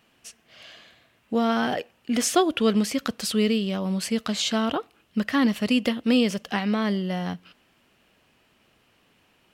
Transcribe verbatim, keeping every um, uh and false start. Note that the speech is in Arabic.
وللصوت والموسيقى التصويرية وموسيقى الشارة مكانة فريدة، ميزت أعمال